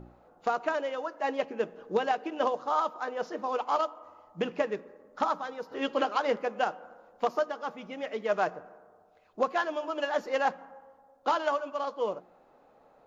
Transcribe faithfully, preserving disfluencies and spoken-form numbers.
فكان يود أن يكذب، ولكنه خاف أن يصفه العرب بالكذب، خاف أن يطلق عليه الكذاب، فصدق في جميع إجاباته. وكان من ضمن الأسئلة قال له الإمبراطور: